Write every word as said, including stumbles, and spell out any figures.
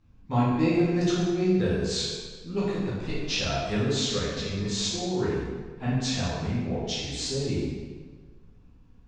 My big and little readers, look at the picture illustrating this story and tell me what you see.